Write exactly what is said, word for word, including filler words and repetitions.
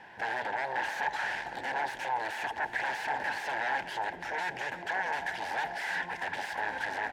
Période même démontre une surpopulation carcérale qui n'est plus du tout maîtrisée. L'établissement présente